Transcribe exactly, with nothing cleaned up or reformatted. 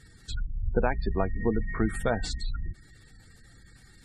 that acted like bulletproof vests.